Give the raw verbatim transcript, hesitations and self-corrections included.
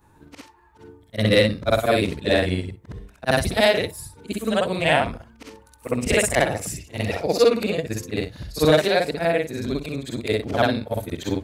And then bafake Bilaleli. As parents, if you're not from this galaxy, and they're also looking at this display. So I feel like the parent is looking to get one of the two